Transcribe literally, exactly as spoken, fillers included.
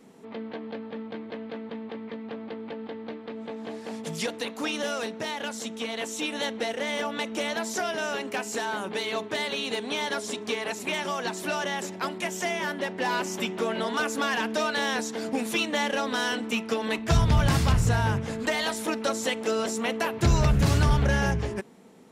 Yo te cuido el perro, si quieres ir de perreo me quedo solo en casa. Veo peli de miedo, si quieres riego las flores, aunque sean de plástico. No más maratones, un fin de romántico. Me como la pasa de los frutos secos, me tatúo tu nombre.